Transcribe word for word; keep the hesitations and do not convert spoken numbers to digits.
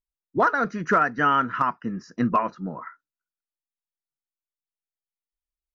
Why don't you try Johns Hopkins in Baltimore?